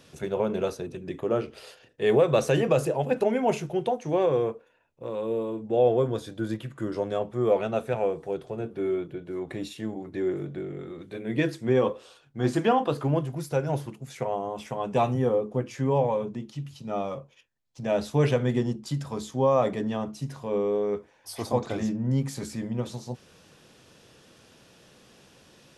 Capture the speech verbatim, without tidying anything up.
On fait une run et là, ça a été le décollage. Et ouais, bah ça y est, bah c'est en vrai, tant mieux, moi je suis content, tu vois. euh, euh, bon, ouais, moi, c'est deux équipes que j'en ai un peu euh, rien à faire, euh, pour être honnête, de, de, de O K C ou de, de, de Nuggets. Mais, euh, mais c'est bien parce qu'au moins, du coup, cette année, on se retrouve sur un, sur un dernier euh, quatuor euh, d'équipe qui n'a qui n'a soit jamais gagné de titre, soit a gagné un titre. euh, je crois que les soixante-treize. Knicks, c'est mille neuf cent